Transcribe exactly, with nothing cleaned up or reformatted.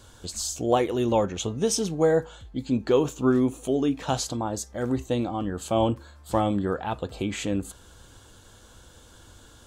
It's slightly larger. So this is where you can go through, fully customize everything on your phone from your application.